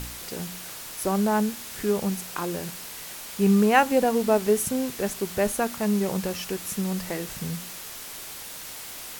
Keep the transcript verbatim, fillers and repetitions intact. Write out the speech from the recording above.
sondern für uns alle. Je mehr wir darüber wissen, desto besser können wir unterstützen und helfen.